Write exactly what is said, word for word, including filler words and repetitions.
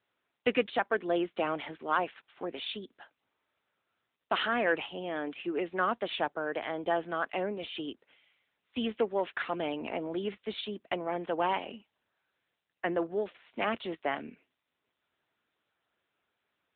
The Good Shepherd lays down his life for the sheep. The hired hand, who is not the shepherd and does not own the sheep, sees the wolf coming and leaves the sheep and runs away, and the wolf snatches them